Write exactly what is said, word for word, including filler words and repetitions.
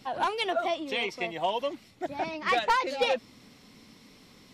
I'm gonna pet you. Chase, can you hold him? Dang, I touched it.